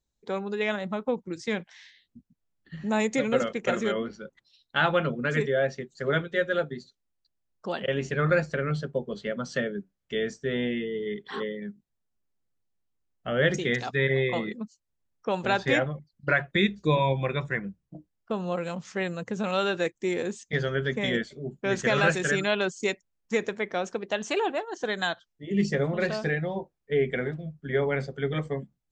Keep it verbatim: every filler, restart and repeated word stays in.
todo el mundo llega a la misma conclusión. Nadie tiene No, una pero, pero me explicación. gusta. Ah, bueno, una que te Sí. iba a decir, seguramente ya te la has visto. ¿Cuál? Él hicieron un reestreno hace poco, se llama Seven, que es de, eh, a ver, Sí, que es claro. de, Obvio. Con ¿cómo Brad se Pitt, llama? Brad Pitt con Morgan Freeman, con Morgan Freeman, que son los detectives que son que detectives. Uf, le buscan hicieron al un asesino reestreno, de los siete, siete pecados capitales. Sí, lo volvieron a estrenar. y le hicieron un O sea, reestreno, eh, creo que cumplió, bueno, esa película fue